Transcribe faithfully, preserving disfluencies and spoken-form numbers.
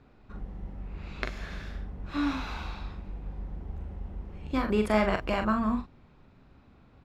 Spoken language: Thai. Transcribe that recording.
อยากดีใจแบบแกบ้างเนาะ